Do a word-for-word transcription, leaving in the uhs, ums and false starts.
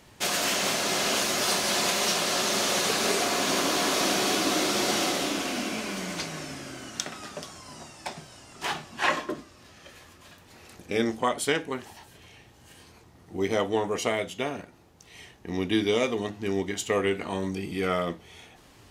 And quite simply, we have one of our sides done. And we'll do the other one, then we'll get started on the uh,